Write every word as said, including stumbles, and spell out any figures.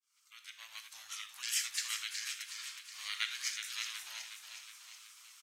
Le débat maintenant, je le positionne sur la Belgique. Euh, la Belgique va devoir